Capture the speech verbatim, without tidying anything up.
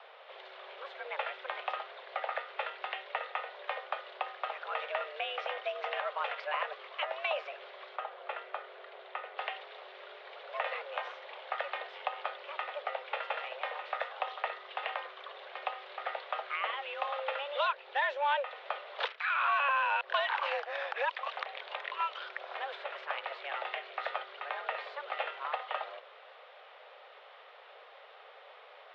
Must remember it for next time. They're going to do amazing things in the robotics lab. Amazing! Now that is Gibbons. Captain Pennsylvania exercise. Have your mini... Look! There's one! Most of the scientists here are British, but only some of them are